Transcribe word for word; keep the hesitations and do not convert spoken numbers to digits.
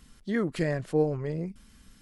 You can't fool me.